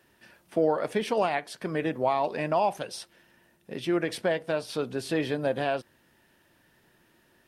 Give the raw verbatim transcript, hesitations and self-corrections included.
for official acts committed while in office. As you would expect, that's a decision that has